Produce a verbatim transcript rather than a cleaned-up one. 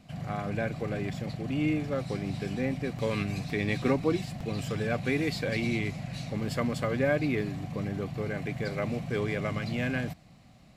a hablar con la dirección jurídica, con el intendente, con Necrópolis, con Soledad Pérez. Ahí comenzamos a hablar y el, con el doctor Enrique Ramuspe hoy a la mañana.